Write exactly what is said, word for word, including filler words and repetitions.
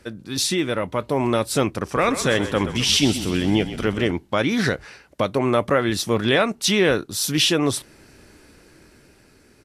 севера, потом на центр Франции, они там бесчинствовали некоторое время в Париже, потом направились в Орлеан. Те священнослужители